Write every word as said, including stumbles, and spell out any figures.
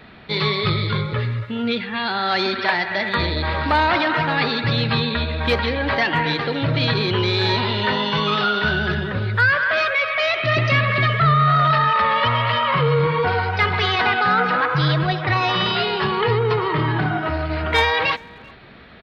នេះហើយចាដីបើយើងខ្សែជីវីទៀតយើងទាំងពីរទុំពីនាងអត់ពេលនៅពេលជួយចាំខ្ញុំបងចាំពេលដែលបងស្លាប់ជាមួយស្រី